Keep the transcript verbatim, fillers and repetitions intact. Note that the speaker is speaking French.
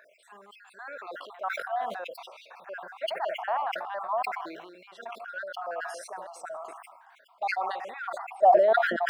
un jeu qui est en train de, de faire vraiment les gens qui ont un système de santé. Donc, on a vu tout à l'heure